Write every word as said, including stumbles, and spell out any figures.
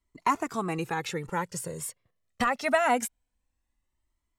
ethical manufacturing practices. Pack your bags.